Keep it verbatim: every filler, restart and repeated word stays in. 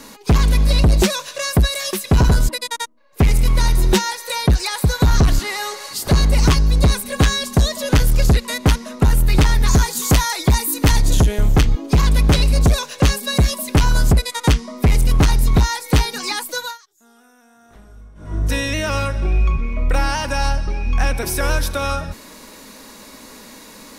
Это все, что